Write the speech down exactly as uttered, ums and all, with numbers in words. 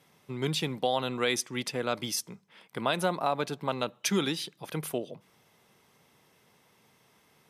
München born and raised Retailer Biesten. Gemeinsam arbeitet man natürlich auf dem Forum.